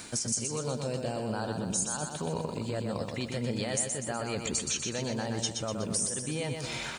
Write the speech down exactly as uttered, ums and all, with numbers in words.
Ja sam sigurno to je da u narednom satu jedno od pitanja jeste da li je prisluškivanje najveći problem Srbije.